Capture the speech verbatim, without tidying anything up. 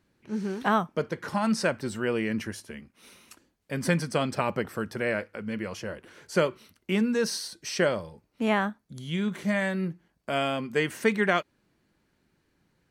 Mm-hmm. Oh. But the concept is really interesting. And since it's on topic for today, I, maybe I'll share it. So in this show, yeah, you can, um, they've figured out